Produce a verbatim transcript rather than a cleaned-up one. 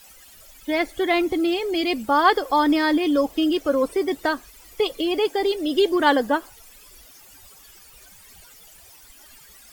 Restaurant ने मेरे बाद औने आह्‌ले लोकें गी परोसी दित्ता ते एह्दे करी मिगी बुरा लग्गा।